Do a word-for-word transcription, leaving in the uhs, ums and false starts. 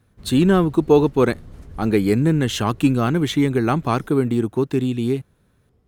சீனாவுக்கு போகப் போறேன், அங்க என்னென்ன ஷாக்கிங்கான விஷயங்கள்லாம் பார்க்க வேண்டியிருக்கோ தெரியலயே!